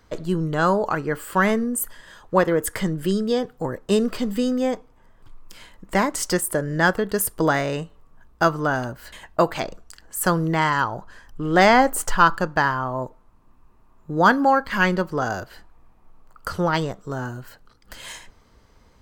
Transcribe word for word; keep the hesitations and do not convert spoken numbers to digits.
that you know are your friends, whether it's convenient or inconvenient, that's just another display of love. Okay, so now let's talk about one more kind of love, client love.